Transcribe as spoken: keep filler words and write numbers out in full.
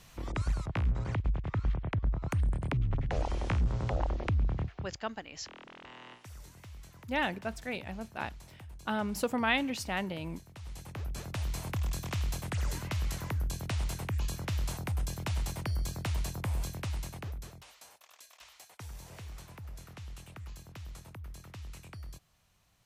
with companies. Yeah, that's great. I love that. Um, so from my understanding,